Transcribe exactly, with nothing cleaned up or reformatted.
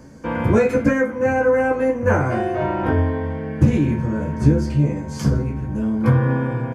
Wake up every night around midnight. People that just can't sleep no more.